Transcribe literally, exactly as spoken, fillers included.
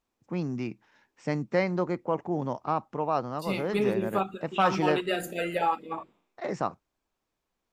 Quindi, sentendo che qualcuno ha provato una cosa Sì, del quindi di genere, fatto è diciamo facile. l'idea sbagliata. Esatto.